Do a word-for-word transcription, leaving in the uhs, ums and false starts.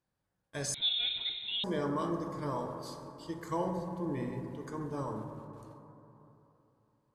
As he saw me among the crowds, he called to me to come down.